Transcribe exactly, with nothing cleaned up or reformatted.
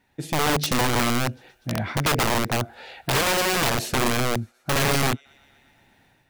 수 있는 질문을 하게 됩니다. 하나님의 말씀은 하나님